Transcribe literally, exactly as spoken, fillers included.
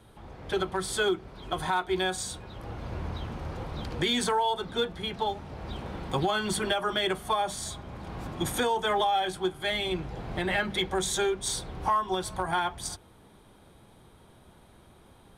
to the pursuit of happiness. These are all the good people, the ones who never made a fuss, who fill their lives with vain and empty pursuits, harmless perhaps.